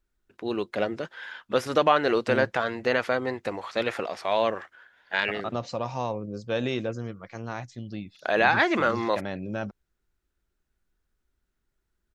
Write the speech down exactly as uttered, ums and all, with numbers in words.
البول والكلام ده. بس طبعا مم. الاوتيلات عندنا فاهم انت مختلف الاسعار يعني. انا بصراحه بالنسبه لي لازم المكان اللي أنا قاعد فيه نظيف لا عادي، نظيف ما نظيف ما- كمان، لأن انا